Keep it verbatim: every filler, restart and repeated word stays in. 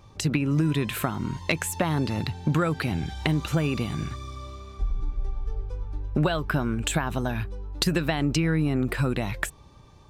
to be looted from, expanded, broken, and played in. Welcome, traveler, to the Vandirian Codex,